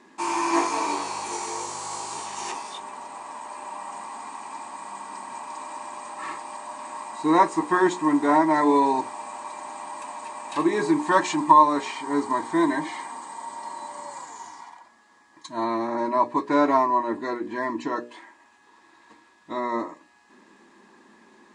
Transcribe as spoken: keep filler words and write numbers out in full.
So that's the first one done. I will I'll be using friction polish as my finish. Uh, and I'll put that on when I've got it jam chucked uh,